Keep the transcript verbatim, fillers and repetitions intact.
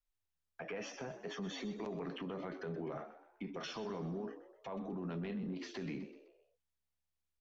Aquesta és una simple obertura rectangular i per sobre el mur fa un coronament mixtilini.